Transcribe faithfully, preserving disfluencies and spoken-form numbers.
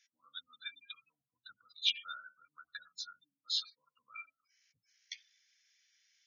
pur avendo aderito, non poté partecipare per mancanza di un passaporto valido.